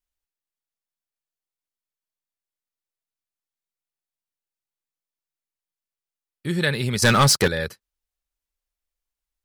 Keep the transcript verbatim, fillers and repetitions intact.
Yhden ihmisen askeleet.